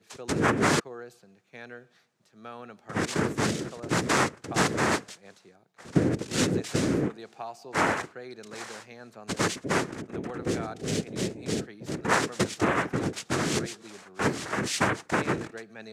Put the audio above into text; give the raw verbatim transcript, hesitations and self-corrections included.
Philip, Chorus, and Nicanor, Timon, and Parmenas, Nicholas, and Antioch. These they sent before the apostles, and prayed and laid their hands on them, and the word of God continued to increase, and the number of disciples greatly in Jerusalem, and a great many